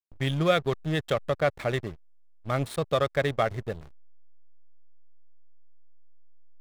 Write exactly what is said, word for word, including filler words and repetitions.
ବିଲୁଆ ଗୋଟିଏ ଚଟକା ଥାଳିରେ, ମାଂସ ତରକାରି ବାଢ଼ିଦେଲା ।